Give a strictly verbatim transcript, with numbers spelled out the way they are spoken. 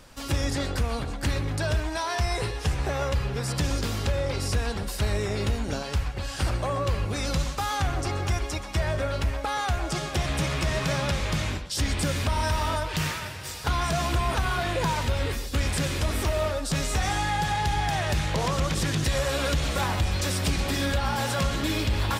Physical kryptonite, help us to the base and the fading light. Oh, we were born to get together, born to get together. She took my arm, I don't know how it happened. We took the floor and she said, oh, don't you dare look back, just keep your eyes on me. I